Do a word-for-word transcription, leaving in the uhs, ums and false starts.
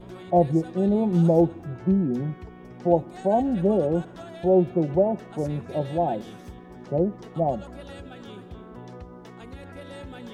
of your innermost being, for from there flows the wellsprings of life. Okay? Now,